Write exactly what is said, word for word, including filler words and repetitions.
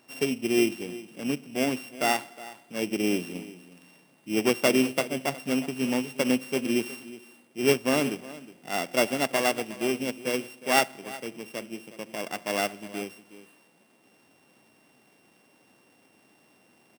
ser igreja. É muito bom estar na igreja. E eu gostaria de estar compartilhando com os irmãos justamente sobre isso. E levando, a, trazendo a palavra de Deus em Efésios quatro. Eu gostaria que você abrisse a palavra de Deus.